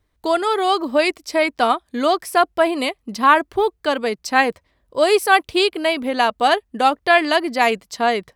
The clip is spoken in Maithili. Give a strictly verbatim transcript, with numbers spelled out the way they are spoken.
कोनो रोग होइत छै तँ लोकसब पहिने झाड़ फूँक करबैत छथि, ओहिसँ ठीक नहि भेला पर डॉक्टर लग जाइत छथि।